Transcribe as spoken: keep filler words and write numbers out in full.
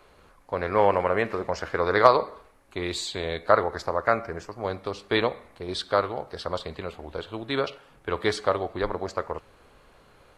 con el nuevo nombramiento de consejero delegado, que es eh, cargo que está vacante en estos momentos, pero que es cargo, que además tiene las facultades ejecutivas, pero que es cargo cuya propuesta corresponde.